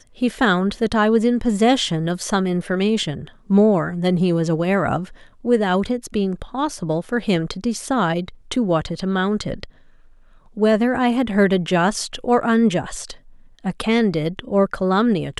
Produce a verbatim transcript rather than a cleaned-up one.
he found that I was in possession of some information, more than he was aware of, without its being possible for him to decide to what it amounted. Whether I had heard a just or unjust, a candid or calumniator